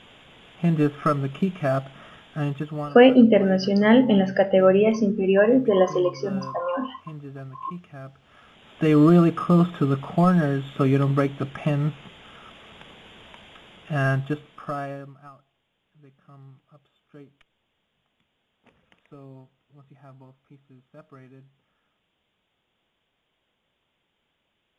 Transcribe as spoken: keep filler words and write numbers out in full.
Fue internacional en las categorías inferiores de la selección española. Stay really close to the corners so you don't break the pins, and just pry them out. They come up straight. So once you have both pieces separated,